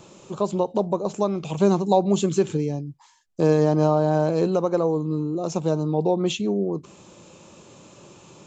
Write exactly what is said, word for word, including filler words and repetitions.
الخصم ده اتطبق اصلا انتوا حرفيا هتطلعوا بموسم صفر يعني. آه، يعني آه، الا بقى لو للاسف يعني الموضوع مشي